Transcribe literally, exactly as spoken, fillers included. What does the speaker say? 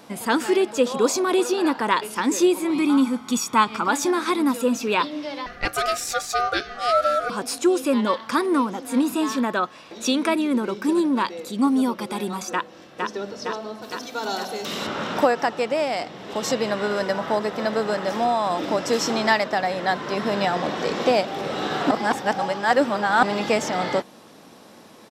サンフレッチェ広島レジーナからさんシーズンぶりに復帰した川島春奈選手や初挑戦の菅野夏実選手など新加入のろくにんが意気込みを語りました。声かけでこう守備の部分でも攻撃の部分でもこう中心になれたらいいなっていうふうには思っていて、なるほどなコミュニケーションをとって